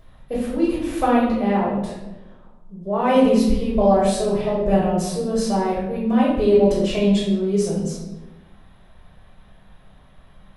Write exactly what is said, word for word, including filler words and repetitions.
If we could find out why these people are so hell-bent on suicide, we might be able to change the reasons.